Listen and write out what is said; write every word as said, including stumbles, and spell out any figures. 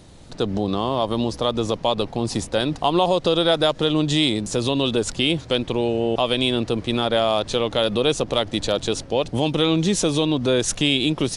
bună, avem un strat de zăpadă consistent. Am luat hotărârea de a prelungi sezonul de schi pentru a veni în întâmpinarea celor care doresc să practice acest sport. Vom prelungi sezonul de schi inclusiv